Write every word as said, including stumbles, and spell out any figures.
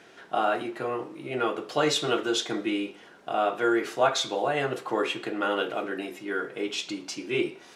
Uh, you can, you know, the placement of this can be uh, very flexible, and of course you can mount it underneath your H D T V.